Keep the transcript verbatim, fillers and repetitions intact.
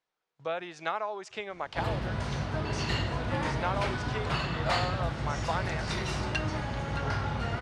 but he's not always king of my calendar. He's not always king uh, of my finances.